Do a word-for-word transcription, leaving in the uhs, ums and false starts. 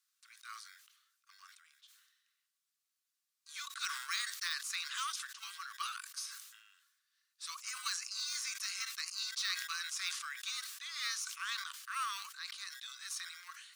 three thousand a month range. You could rent that same house for twelve hundred bucks. So it was easy to hit the eject button, say, forget this, I'm out, I can't do this anymore.